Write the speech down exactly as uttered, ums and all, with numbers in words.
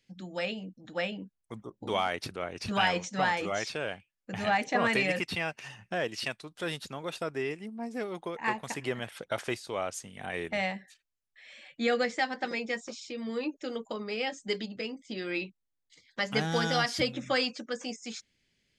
Dwayne, Dwayne, O Du- o Dwight, Dwight. Ah, o- Dwight, pronto, Dwight. Dwight é. O Dwight é Pronto, ele maneiro. que tinha. É, ele tinha tudo pra gente não gostar dele, mas eu, eu, go- eu Ah, conseguia me cara. afe- afeiçoar, assim, a ele. É. E eu gostava também de assistir muito no começo The Big Bang Theory. Mas depois eu Ah, achei que sim. foi, tipo assim, se